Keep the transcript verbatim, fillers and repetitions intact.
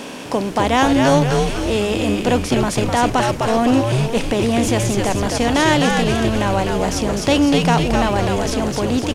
comparando eh, en próximas etapas con experiencias internacionales, teniendo una validación técnica, una validación política.